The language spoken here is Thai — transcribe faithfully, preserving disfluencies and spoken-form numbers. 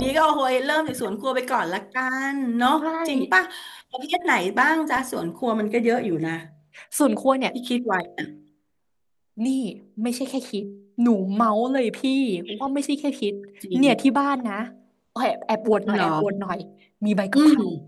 นี่ก็โอ้ยเริ่มจากสวนครัวไปก่อนละกันเนาะใช่จริงป่ะประเภทไหนบ้างจ้าสวนครัวมันก็เยอะอยู่นะส่วนครัวเนี่ยที่คิดไว้อะนี่ไม่ใช่แค่คิดหนูเมาส์เลยพี่ว่าไม่ใช่แค่คิดจริงเนี่ยที่บ้านนะแอบแอบอวดหน่อยเหรอแอบอวดหน่อยมีใบกะอืมเพรา